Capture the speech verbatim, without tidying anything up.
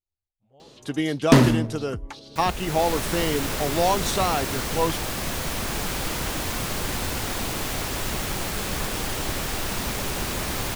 to be inducted into the Hockey Hall of Fame alongside your close.